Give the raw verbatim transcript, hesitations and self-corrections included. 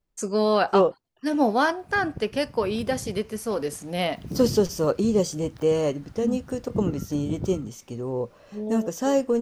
すごい。あ、そうでもワンタンって結構いい出汁出てそうですね。そうそうそう、いい出汁出て、で豚うん。肉とかも別に入れてんですけど、なんかおー、最後